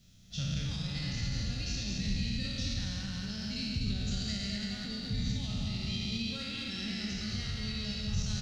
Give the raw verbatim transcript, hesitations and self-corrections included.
Cioè, no, è stato bravissimo perché in velocità addirittura Zalè era andato più forte di Higuaín, ha sbagliato il passaggio.